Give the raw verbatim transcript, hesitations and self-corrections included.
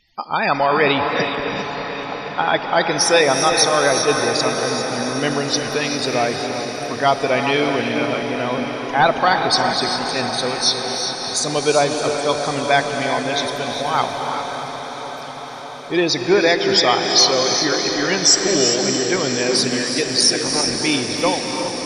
I am already, I, I can say I'm not sorry I did this. I'm, I'm remembering some things that I forgot that I knew, and, uh, you know, out of practice on sixty ten. So it's, some of it I've, I've felt coming back to me on this. It's been a while. It is a good exercise. So if you're, if you're in school and you're doing this and you're getting sick of running beads, don't